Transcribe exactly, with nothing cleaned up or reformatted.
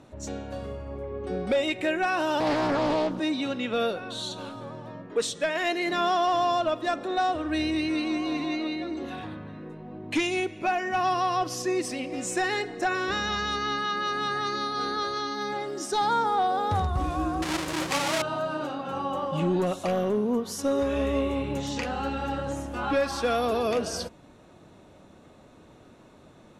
Maker of the universe, we're standing all of your glory. Keeper of seasons and times, oh, you are oh so precious, precious.